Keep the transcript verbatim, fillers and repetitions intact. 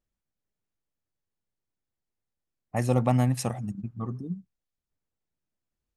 عايز اقول لك بقى ان انا نفسي اروح النرويج برضه.